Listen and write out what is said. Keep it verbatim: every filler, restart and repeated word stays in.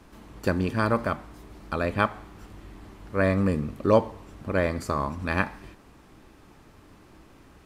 จะมีค่าเท่ากับอะไรครับแรงหนึ่งลบแรงสองนะฮะ